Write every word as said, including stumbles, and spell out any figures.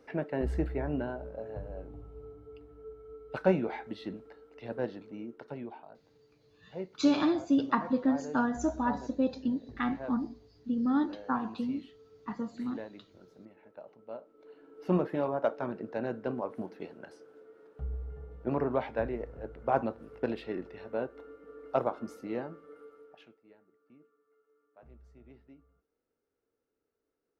احنا كان يصير في عندنا تقيح بالجلد، التهابات جلدية، تقيحات. J and C applicants also participate in an on-demand writing assessment. كأطباء. ثم فيما بعد عم تعمل انتانات دم وعم تموت فيها الناس. بمر الواحد عليه بعد ما تبلش هي الالتهابات أربع خمس أيام، عشرة أيام بالكثير، بعدين بصير يهدي.